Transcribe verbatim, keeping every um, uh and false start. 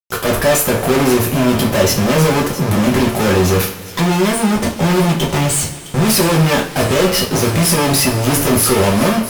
Подкаста Колезев и Никитась. Меня зовут Дмитрий Колезев. А меня зовут Оля Никитась. Мы сегодня опять записываемся дистанционно,